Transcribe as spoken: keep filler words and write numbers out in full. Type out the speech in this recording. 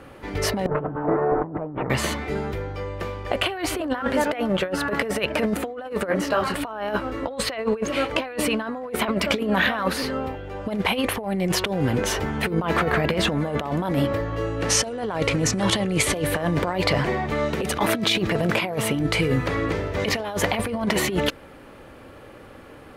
Smoking dangerous. A kerosene lamp is dangerous because it can fall over and start a fire. Also, with kerosene, I'm always having to clean the house. When paid for in instalments, through microcredit or mobile money, solar lighting is not only safer and brighter, it's often cheaper than kerosene too. It allows everyone to see